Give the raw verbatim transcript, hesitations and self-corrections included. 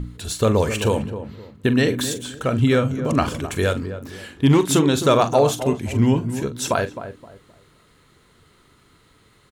Das ist der Leuchtturm. Demnächst kann hier übernachtet werden. Die Nutzung ist aber ausdrücklich nur für zwei